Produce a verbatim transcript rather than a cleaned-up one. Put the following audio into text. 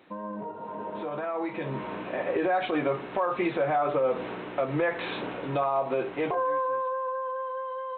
So now we can, it actually, the Farfisa has a, a mix knob that introduces